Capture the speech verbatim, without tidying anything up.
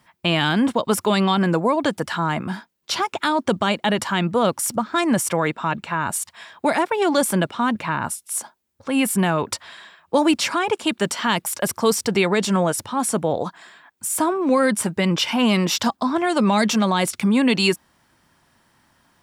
and what was going on in the world at the time, check out the Bite at a Time Books Behind the Story podcast, wherever you listen to podcasts. Please note, while we try to keep the text as close to the original as possible, some words have been changed to honor the marginalized communities